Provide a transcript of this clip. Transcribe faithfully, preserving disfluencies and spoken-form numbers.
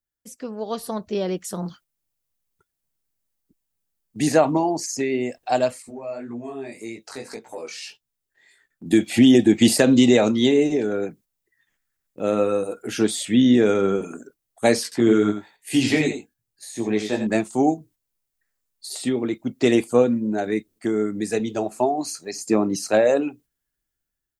Qu'est-ce que vous ressentez, Alexandre? Bizarrement, c'est à la fois loin et très très proche. Depuis, depuis samedi dernier, euh, euh, je suis euh, presque figé sur les chaînes d'infos, sur les coups de téléphone avec euh, mes amis d'enfance restés en Israël,